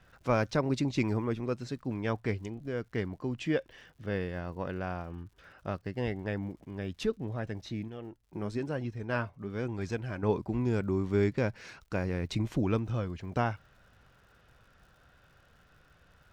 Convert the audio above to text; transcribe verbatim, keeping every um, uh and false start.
Và trong cái chương trình ngày hôm nay chúng ta sẽ cùng nhau kể những kể một câu chuyện về uh, gọi là uh, cái ngày ngày ngày trước mùng hai tháng chín nó nó diễn ra như thế nào đối với người dân Hà Nội cũng như là đối với cả cả chính phủ lâm thời của chúng ta.